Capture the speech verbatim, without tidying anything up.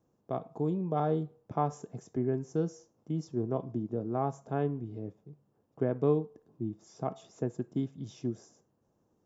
but going by past experiences this will not be the last time we have grappled with such sensitive issues